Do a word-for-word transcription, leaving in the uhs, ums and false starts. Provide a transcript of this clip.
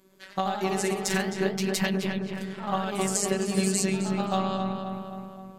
Uh, it is a ten, D ten, uh, instead of using, uh,